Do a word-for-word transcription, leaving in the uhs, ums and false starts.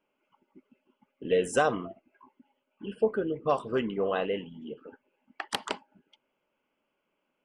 Les âmes, il faut que nous parvenions à les lire.